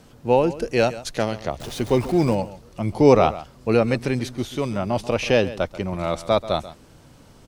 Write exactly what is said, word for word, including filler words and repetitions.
Volt e ha scavalcato. Se qualcuno ancora voleva mettere in discussione la nostra scelta, che non era stata